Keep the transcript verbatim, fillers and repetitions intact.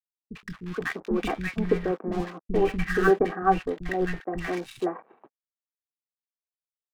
You can have all that gingerbread men, all who live in houses made of their own flesh.